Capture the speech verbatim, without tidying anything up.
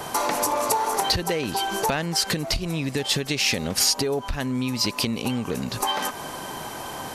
Today, bands continue the tradition of steel pan music in England.